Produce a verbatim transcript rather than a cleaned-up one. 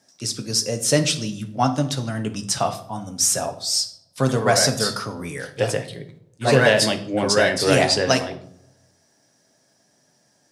is because essentially you want them to learn to be tough on themselves for the Correct. rest of their career. That's accurate. You Correct. said that in like one Correct. sentence. What yeah, I said, like, like